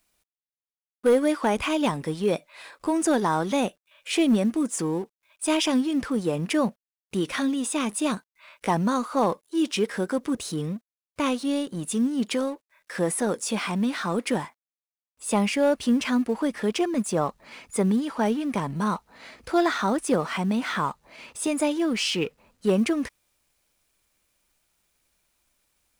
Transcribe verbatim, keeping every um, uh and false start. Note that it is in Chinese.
维维怀胎两个月，工作劳累，睡眠不足，加上孕吐严重，抵抗力下降，感冒后一直咳个不停，大约已经一周，咳嗽却还没好转。想说平常不会咳这么久，怎么一怀孕感冒，拖了好久还没好，现在又是严重